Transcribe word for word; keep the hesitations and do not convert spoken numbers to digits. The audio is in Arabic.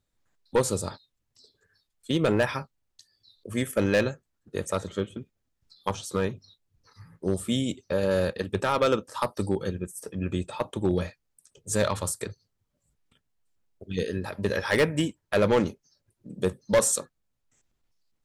بص يا صاحبي، في ملاحة وفي فلالة اللي هي بتاعة الفلفل، معرفش اسمها ايه. وفي آه البتاعة بقى اللي بتتحط جو اللي, بت... اللي بيتحط جواها زي قفص كده. والح- الحاجات دي ألمونيا، بتبصر.